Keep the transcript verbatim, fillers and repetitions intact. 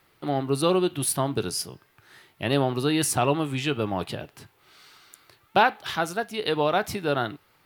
امام رضا رو به دوستان برسون. یعنی امام رضا یه سلام ویژه به ما کرد. بعد حضرت یه عبارتی دارن